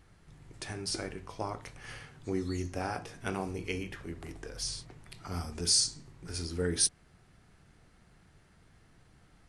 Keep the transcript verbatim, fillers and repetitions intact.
ten-sided clock, we read that, and on the eight we read this. Uh, this this is very